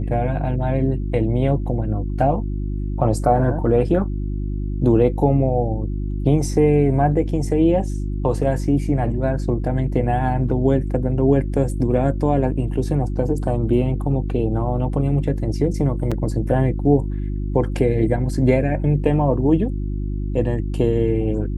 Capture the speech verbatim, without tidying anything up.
empecé a armar el, el mío como en octavo, cuando estaba en el Ajá. colegio. Duré como quince más de quince días, o sea, así sin ayuda absolutamente nada, dando vueltas, dando vueltas, duraba todas las, incluso en las clases también como que no, no ponía mucha atención, sino que me concentraba en el cubo, porque digamos ya era un tema de orgullo en el que